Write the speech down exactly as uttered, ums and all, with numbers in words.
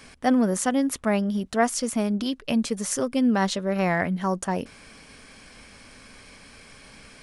Then with a sudden spring, he thrust his hand deep into the silken mesh of her hair and held tight.